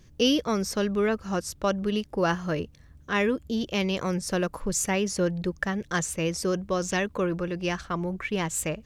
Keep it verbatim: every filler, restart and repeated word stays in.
এই অঞ্চলবোৰক হটস্পট বুলি কোৱা হয় আৰু ই এনে অঞ্চলক সূচায় য'ত দোকান আছে য'ত বজাৰ কৰিবলগীয়া সামগ্ৰী আছে।